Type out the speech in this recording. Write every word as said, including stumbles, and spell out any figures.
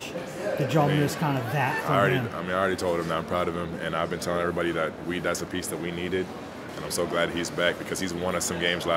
Did y'all I mean, miss kind of that from I already, him? I mean, I already told him that I'm proud of him, and I've been telling everybody that we that's a piece that we needed, and I'm so glad he's back because he's won us some games last